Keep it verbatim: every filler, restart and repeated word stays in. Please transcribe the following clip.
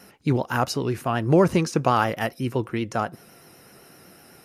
You will absolutely find more things to buy at evil greed dot net.